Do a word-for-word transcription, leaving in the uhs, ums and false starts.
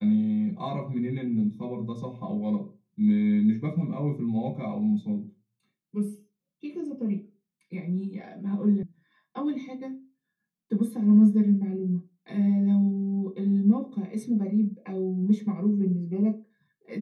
يعني اعرف منين ان الخبر ده صح او غلط؟ م- مش بفهم قوي في المواقع او المصادر. بص، في كذا طريقة. يعني هقول لك، أول حاجة تبص على مصدر المعلومة. آه لو الموقع اسمه غريب أو مش معروف بالنسبة لك،